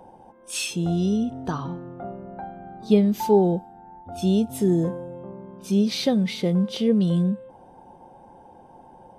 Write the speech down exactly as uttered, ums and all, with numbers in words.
祈祷，因父及子及圣神之名。